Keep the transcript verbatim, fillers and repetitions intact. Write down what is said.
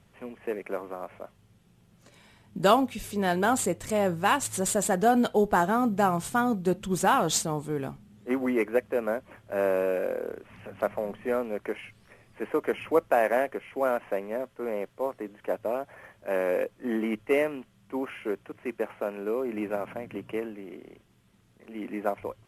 aussi avec leurs enfants. Donc, finalement, c'est très vaste. Ça, ça donne aux parents d'enfants de tous âges, si on veut, là. Et oui, exactement. Euh, ça, ça fonctionne. Que je, c'est ça, que je sois parent, que je sois enseignant, peu importe, éducateur, euh, les thèmes touchent toutes ces personnes-là et les enfants avec lesquels les, les, les emploient.